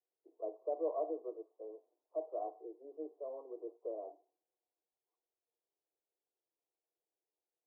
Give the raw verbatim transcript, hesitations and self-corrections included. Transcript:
Like several other Buddhist saints, Petrak is usually shown with his badge.